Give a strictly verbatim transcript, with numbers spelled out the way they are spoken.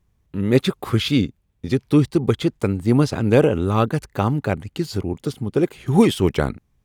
مےٚ چھےٚ خوشی ز تہۍ تہٕ بہٕ چھ تنظیمس اندر لاگت کم کرنہٕ کس ضرورتس متعلق ہیُوٕے سوچان۔